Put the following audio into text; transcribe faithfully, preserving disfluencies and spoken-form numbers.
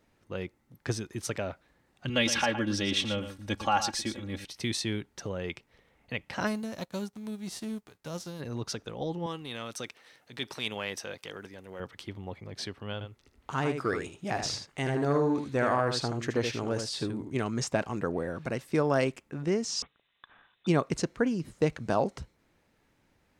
like because it, it's like a a nice, nice hybridization, hybridization of the classic suit and the New fifty-two suit to like, and it kind of echoes the movie suit, but doesn't. It looks like their old one. You know, it's like a good clean way to get rid of the underwear but keep them looking like Superman. I agree, yes. And I know there are some traditionalists who, you know, miss that underwear, but I feel like this, you know, it's a pretty thick belt.